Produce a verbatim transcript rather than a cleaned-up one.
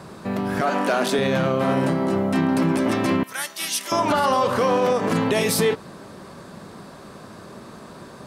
Chata žil. Františku Malochu, dej si